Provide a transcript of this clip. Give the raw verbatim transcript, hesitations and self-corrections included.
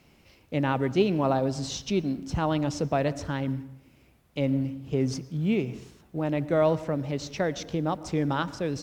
in Aberdeen while I was a student, telling us about a time in his youth when a girl from his church came up to him after the